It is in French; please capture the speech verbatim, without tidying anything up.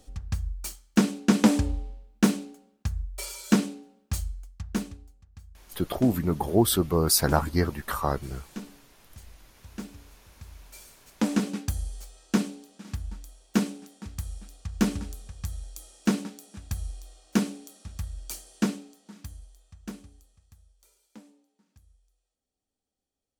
Se trouve une grosse bosse à l'arrière du crâne.